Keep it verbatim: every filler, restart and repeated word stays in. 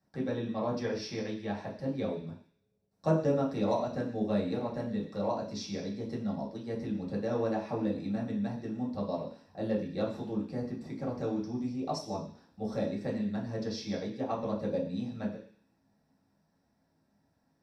قبل المراجع الشيعية حتى اليوم. قدم قراءة مغايرة للقراءة الشيعية النمطية المتداولة حول الإمام المهدي المنتظر الذي يرفض الكاتب فكرة وجوده أصلا، مخالفا المنهج الشيعي عبر تبنيه مد